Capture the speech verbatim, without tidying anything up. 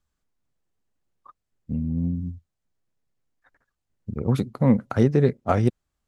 음, 네, 혹시 그럼 아이들이, 아이랑